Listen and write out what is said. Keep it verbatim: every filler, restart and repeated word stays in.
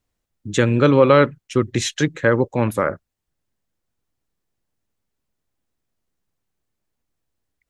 जंगल वाला जो डिस्ट्रिक्ट है वो कौन सा है?